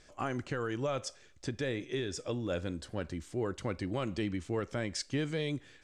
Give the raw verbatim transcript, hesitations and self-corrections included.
I'm Kerry Lutz. Today is eleven twenty-four twenty-one, day before Thanksgiving.